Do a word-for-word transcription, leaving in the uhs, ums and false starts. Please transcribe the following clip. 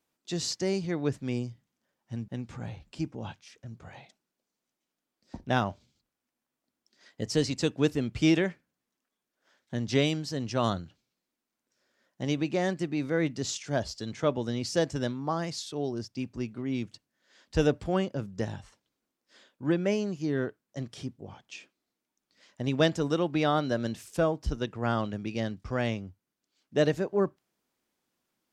just stay here with me and, and pray. Keep watch and pray. Now, it says he took with him Peter and James and John. And he began to be very distressed and troubled. And he said to them, my soul is deeply grieved to the point of death. Remain here and keep watch. And he went a little beyond them and fell to the ground and began praying that if it were